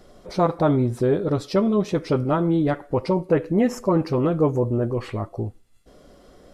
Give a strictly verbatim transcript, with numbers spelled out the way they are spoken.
Obszar Tamizy rozciągnął się przed nami jak początek nieskończonego wodnego szlaku.